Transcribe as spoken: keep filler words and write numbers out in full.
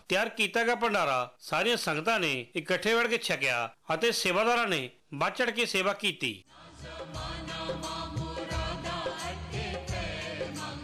ਤਿਆਰ ਕੀਤਾ ਗਿਆ ਭੰਡਾਰਾ ਸਾਰੀਆਂ ਸੰਗਤਾਂ ਨੇ ਇਕੱਠੇ ਬੈਠ ਕੇ ਛਕਿਆ ਅਤੇ ਸੇਵਾਦਾਰਾਂ ਨੇ ਵੱਧ ਚੜ੍ਹ ਕੇ ਸੇਵਾ ਕੀਤੀ।